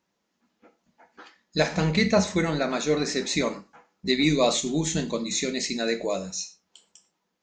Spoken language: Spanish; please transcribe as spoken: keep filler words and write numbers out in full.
Las tanquetas fueron la mayor decepción, debido a su uso en condiciones inadecuadas.